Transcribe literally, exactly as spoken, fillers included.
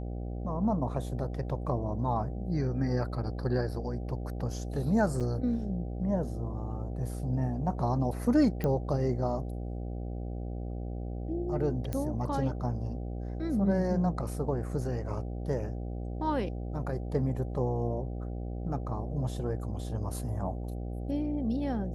まあ、天橋立とかはまあ有名やからとりあえず置いとくとして、宮津、うん。宮津はですね、なんかあの古い教会があるんですよ、街教会。中に。うんそれなんうんかすごい風情があって、うん。はい。なんか行ってみると、なんか面白いかもしれませんよ。えー、宮